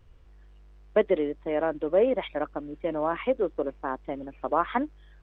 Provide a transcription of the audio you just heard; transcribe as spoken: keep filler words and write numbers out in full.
بدر للطيران دبي رحلة رقم مئتين وواحد وصول الساعة الثامنة صباحا.